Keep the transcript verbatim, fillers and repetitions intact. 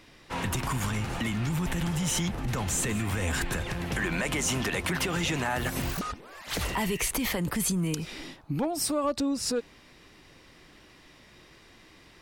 Découvrez les nouveaux talents d'ici dans Scène ouverte, le magazine de la culture régionale. Avec Stéphane Cousinet. Bonsoir à tous.